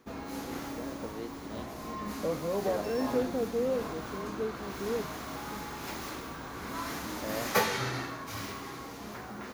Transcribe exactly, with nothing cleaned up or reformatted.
Aham, o bagulho é encanador, é encanador. É.